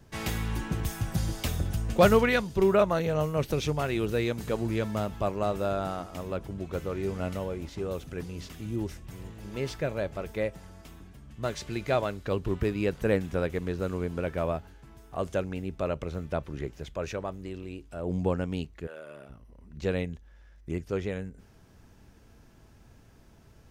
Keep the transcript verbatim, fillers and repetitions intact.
Quan obríem programa i en el nostre sumari us dèiem que volíem parlar de la convocatòria d'una nova edició dels Premis Youth, més que res perquè m'explicaven que el proper dia trenta d'aquest mes de novembre acaba el termini per a presentar projectes. Per això vam dir-li a un bon amic, eh, gerent, director gerent